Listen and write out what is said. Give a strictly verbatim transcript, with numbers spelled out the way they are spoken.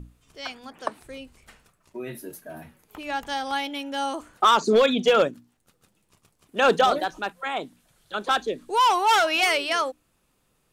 Dang, what the freak? Who is this guy? He got that lightning though. Ah, so what are you doing? No, don't. That's my friend. Don't touch him. Whoa, whoa, yeah, yo.